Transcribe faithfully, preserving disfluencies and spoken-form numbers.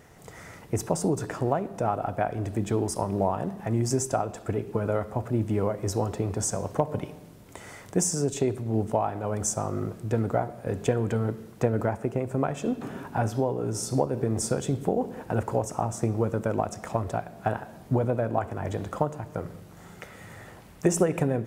It's possible to collate data about individuals online and use this data to predict whether a property viewer is wanting to sell a property. This is achievable via knowing some demogra uh, general dem demographic information, as well as what they've been searching for, and of course asking whether they'd like to contact, uh, whether they'd like an agent to contact them. This lead can then